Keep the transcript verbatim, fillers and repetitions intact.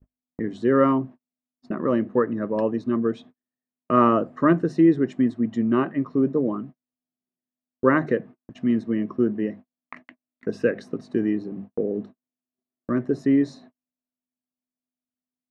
Here's zero. It's not really important you have all these numbers. Uh, parentheses, which means we do not include the one. Bracket, which means we include the, the six. Let's do these in bold. Parentheses.